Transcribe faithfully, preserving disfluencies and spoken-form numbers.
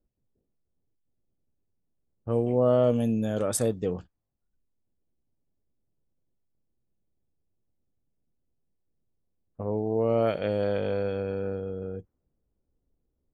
هو من رؤساء الدول. هو آه